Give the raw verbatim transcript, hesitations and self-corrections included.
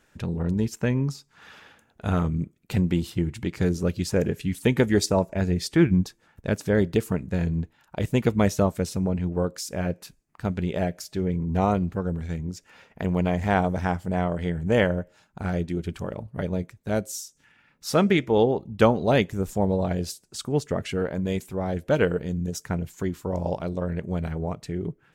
to learn these things um, can be huge. Because like you said, if you think of yourself as a student, that's very different than I think of myself as someone who works at company X doing non-programmer things. And when I have a half an hour here and there, I do a tutorial, right? Like that's, some people don't like the formalized school structure and they thrive better in this kind of free for all. I learn it when I want to